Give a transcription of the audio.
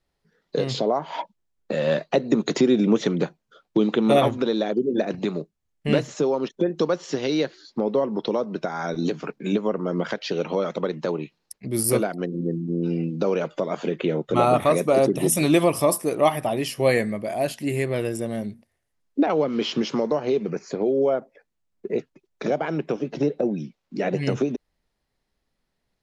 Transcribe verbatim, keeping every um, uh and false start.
آه، مم. صلاح آه، قدم كتير الموسم ده، ويمكن من فاهم. افضل اللاعبين اللي قدموا. مم. بس هو مشكلته بس هي في موضوع البطولات بتاع الليفر الليفر ما ما خدش غير هو يعتبر الدوري. طلع بالظبط. من من دوري ابطال افريقيا، وطلع ما من خلاص حاجات بقى كتير تحس ان جدا. الليفر خلاص راحت عليه شويه، ما بقاش ليه هيبه زي زمان. لا هو مش مش موضوع هيبه، بس هو غاب عنه التوفيق كتير قوي، يعني مم. التوفيق